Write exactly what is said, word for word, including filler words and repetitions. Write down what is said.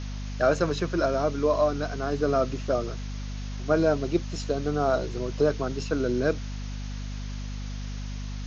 يعني مثلا بشوف الالعاب اللي هو اه لا انا عايز العب دي فعلا، امال ما جبتش لان انا زي ما قلت لك ما عنديش الا اللاب.